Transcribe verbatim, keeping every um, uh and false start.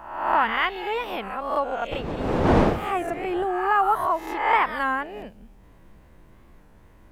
ก่อนหน้านี้ก็ยังเห็นทำตัวปกติใครจะไปรู้ล่ะว่าเขาคิดแบบนั้น